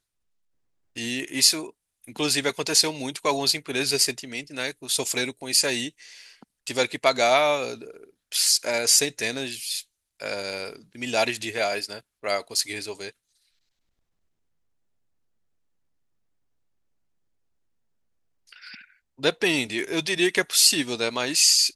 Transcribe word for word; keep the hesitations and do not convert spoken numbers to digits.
E isso, inclusive, aconteceu muito com algumas empresas recentemente, né? Que sofreram com isso aí, tiveram que pagar eh, centenas, eh, de milhares de reais, né? Para conseguir resolver. Depende, eu diria que é possível, né? Mas